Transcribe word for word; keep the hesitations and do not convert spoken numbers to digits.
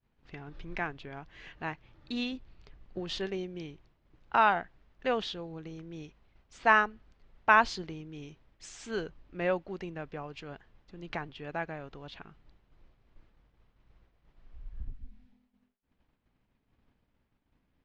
凭凭感觉。来，一五十厘米，二六十五厘米，三八十厘米，四没有固定的标准，就你感觉大概有多长？